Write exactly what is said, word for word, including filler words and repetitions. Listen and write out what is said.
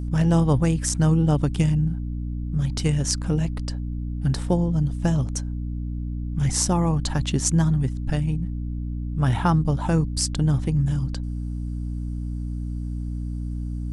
My love awakes no love again. My tears collect and fall unfelt. My sorrow touches none with pain. My humble hopes to nothing melt.